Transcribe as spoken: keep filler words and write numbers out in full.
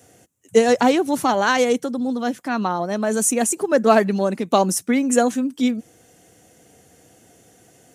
Aí eu vou falar e aí todo mundo vai ficar mal, né? Mas assim, assim como Eduardo e Mônica em Palm Springs, é um filme que